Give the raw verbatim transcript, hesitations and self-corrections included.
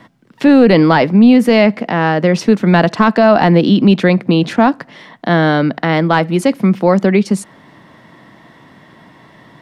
food and live music. Uh, there's food from Matataco and the Eat Me, Drink Me truck, um, and live music from four thirty to